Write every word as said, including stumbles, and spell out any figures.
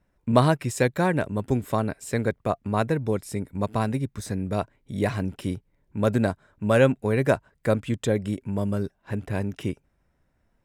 ꯃꯍꯥꯛꯀꯤ ꯁꯔꯀꯥꯔꯅ ꯃꯄꯨꯡ ꯐꯥꯅ ꯁꯦꯝꯒꯠꯄ ꯃꯥꯗꯔ ꯕꯣꯔꯗꯁꯤꯡ ꯃꯄꯥꯟꯗꯒꯤ ꯄꯨꯁꯟꯕ ꯌꯥꯍꯟꯈꯤ, ꯃꯗꯨꯅ ꯃꯔꯝ ꯑꯣꯏꯔꯒ ꯀꯝꯄ꯭ꯌꯨꯇꯔꯒꯤ ꯃꯃꯜ ꯍꯟꯊꯍꯟꯈꯤ꯫